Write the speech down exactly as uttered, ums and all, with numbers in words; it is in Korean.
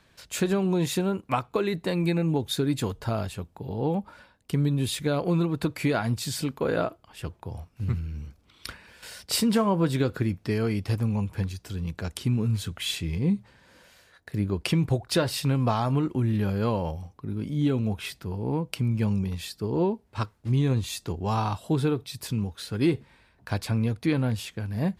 최정근 씨는 막걸리 땡기는 목소리 좋다 하셨고, 김민주 씨가 오늘부터 귀에 안 찢을 거야 하셨고, 음. 친정아버지가 그립대요. 이 대동강 편지 들으니까. 김은숙 씨. 그리고 김복자 씨는 마음을 울려요. 그리고 이영옥 씨도, 김경민 씨도, 박미연 씨도. 와, 호소력 짙은 목소리. 가창력 뛰어난 시간에